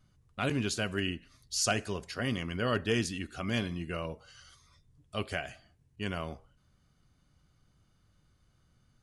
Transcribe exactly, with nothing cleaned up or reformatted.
not even just every cycle of training. I mean, there are days that you come in and you go, okay, you know,